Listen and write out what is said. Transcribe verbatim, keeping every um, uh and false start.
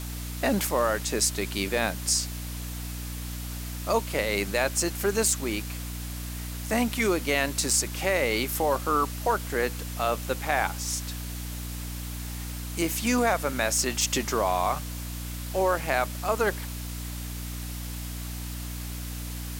and for artistic events. Okay, that's it for this week. Thank you again to Sakai for her portrait of the past. If you have a message to draw or have other